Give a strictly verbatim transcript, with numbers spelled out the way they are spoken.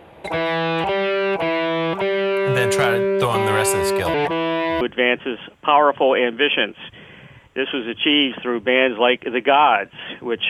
And then try to throw in the rest of the skill. Advances powerful ambitions. This was achieved through bands like The Gods, which